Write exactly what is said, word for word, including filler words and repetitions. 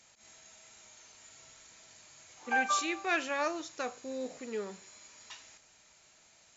включи пожалуйста кухню